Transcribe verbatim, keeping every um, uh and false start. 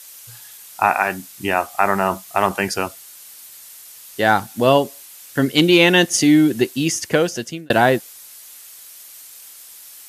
I, I yeah, I don't know. I don't think so. Yeah, well, from Indiana to the East Coast, a team that I